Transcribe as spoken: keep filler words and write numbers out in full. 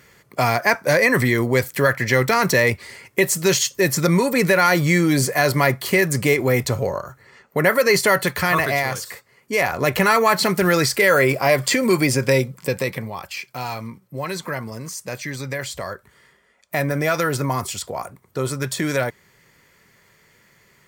uh, ep- uh, interview with director Joe Dante, it's the sh- it's the movie that I use as my kids' gateway to horror. Whenever they start to kind of ask, choice. yeah, like, can I watch something really scary? I have two movies that they that they can watch. Um, one is Gremlins. That's usually their start. And then the other is the Monster Squad. Those are the two that I...